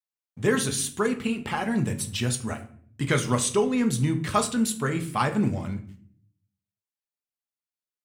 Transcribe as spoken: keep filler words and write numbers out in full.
There's a spray paint pattern that's just right, because Rust-Oleum's new Custom Spray five in one